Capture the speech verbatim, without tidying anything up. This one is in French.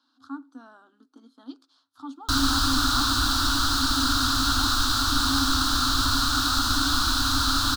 emprunte euh, le téléphérique. Franchement, je ne